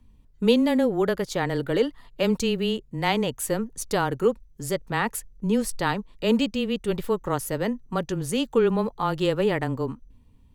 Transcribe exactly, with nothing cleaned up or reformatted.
மின்னணு ஊடக சேனல்களில் M T V, nine X M, star group, set maths, news time, என் D T V twenty four cross seven மற்றும் ஜீ குழுமம் ஆகியவை அடங்கும்.